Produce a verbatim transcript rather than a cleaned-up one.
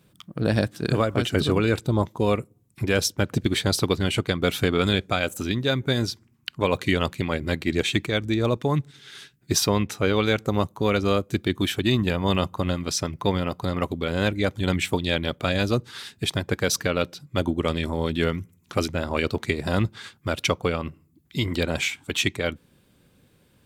lehet... Várj, bocsánat, jól értem, akkor ugye ezt, mert tipikusan szokott, hogy sok ember fejbe venni, hogy pályázat az ingyen pénz, valaki jön, aki majd megírja sikerdíj alapon, viszont ha jól értem, akkor ez a tipikus, hogy ingyen van, akkor nem veszem komolyan, akkor nem rakok bele energiát, mondjuk nem is fog nyerni a pályázat, és nektek ezt kellett megugrani, hogy kvázi ne halljatok éhen, mert csak olyan ingyenes, vagy siker